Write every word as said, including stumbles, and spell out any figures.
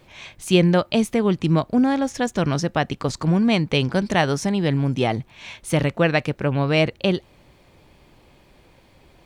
siendo este último uno de los trastornos hepáticos comúnmente encontrados a nivel mundial. Se recuerda que promover el